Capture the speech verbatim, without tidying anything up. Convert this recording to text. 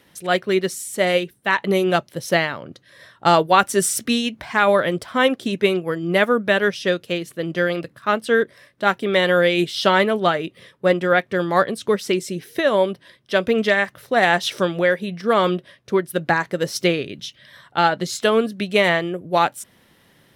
It's likely to say fattening up the sound. Uh, Watts' speed, power, and timekeeping were never better showcased than during the concert documentary Shine a Light, when director Martin Scorsese filmed Jumping Jack Flash from where he drummed towards the back of the stage. Uh, the Stones began Watts'